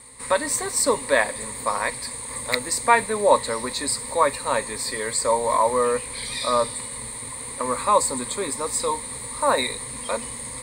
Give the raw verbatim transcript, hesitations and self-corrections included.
But it's not so bad, in fact, uh, despite the water, which is quite high this year. So our uh, our house on the tree is not so high, but